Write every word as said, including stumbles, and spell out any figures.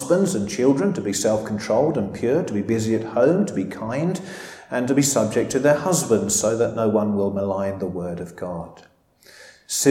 husbands and children to be self-controlled and pure, to be busy at home, to be kind, and to be subject to their husbands, so that no one will malign the word of God.